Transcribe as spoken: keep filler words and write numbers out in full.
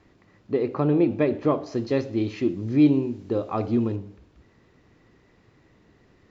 The economic backdrop suggests they should win the argument